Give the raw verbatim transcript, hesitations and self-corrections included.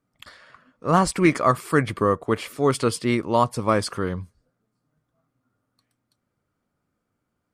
Last week our fridge broke, which forced us to eat lots of ice cream.